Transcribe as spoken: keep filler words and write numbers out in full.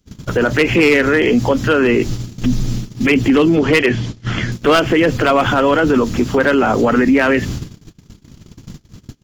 de la P G R en contra de veintidós mujeres, todas ellas trabajadoras de lo que fuera la guardería Aves.